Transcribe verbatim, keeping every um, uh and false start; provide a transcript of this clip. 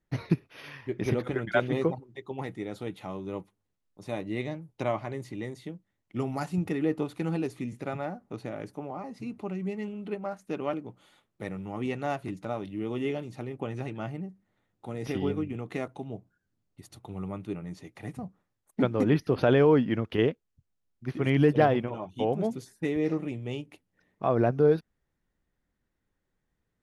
Yo, yo Ese lo que no cambio entiendo es esa gráfico, gente cómo se tira eso de Shadow Drop. O sea, llegan, trabajan en silencio. Lo más increíble de todo es que no se les filtra nada. O sea, es como, ah, sí, por ahí viene un remaster o algo. Pero no había nada filtrado. Y luego llegan y salen con esas imágenes, con ese juego, y sí. uno queda como, ¿y esto cómo lo mantuvieron en secreto? Cuando listo, sale hoy, y uno, ¿qué? Sí, es que Disponible esto no es ya, y un no, trabajito, ¿cómo? esto es severo remake. Hablando de